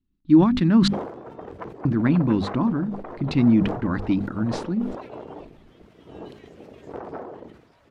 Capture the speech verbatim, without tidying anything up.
You ought to know the Rainbow's Daughter, continued Dorothy earnestly.